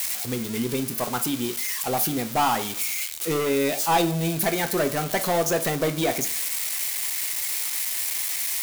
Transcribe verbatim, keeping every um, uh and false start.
o meglio negli eventi formativi alla fine vai, eh, hai un'infarinatura di tante cose, te ne vai via che